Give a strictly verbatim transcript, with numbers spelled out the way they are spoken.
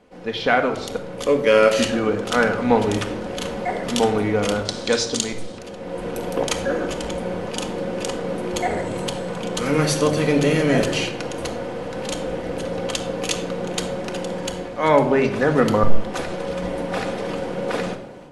The shadow stuff. Oh gosh. You do it. I, I'm only, I'm only uh, guesstimating. Why am I still taking damage? Oh wait, never mind.